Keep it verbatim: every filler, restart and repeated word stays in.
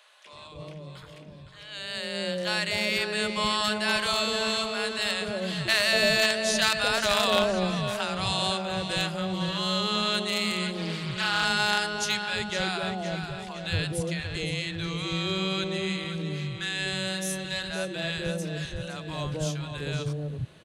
غریب مادر آمده امشب را خراب مهمانی، من چی بگم خودت که میدونی، مثل لبت لبام شده